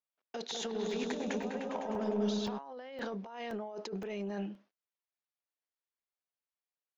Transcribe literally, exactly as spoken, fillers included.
It soe wiken dwaan om him massaal lege byinoar te bringen.